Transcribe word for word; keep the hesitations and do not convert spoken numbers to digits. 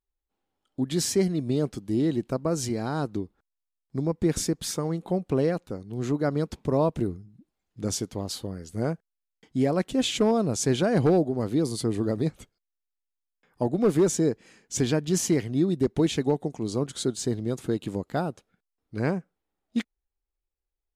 O discernimento dele está baseado numa percepção incompleta, num julgamento próprio das situações, né? E ela questiona, você já errou alguma vez no seu julgamento? Alguma vez você, você já discerniu e depois chegou à conclusão de que o seu discernimento foi equivocado? Né? E